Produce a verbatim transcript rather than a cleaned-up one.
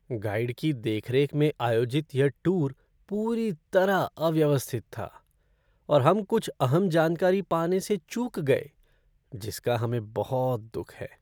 Guide की देखरेख में आयोजित यह टूर पूरी तरह अव्यवस्थित था और हम कुछ अहम जानकारी पाने से चूक गए जिसका हमें बहुत दुख है।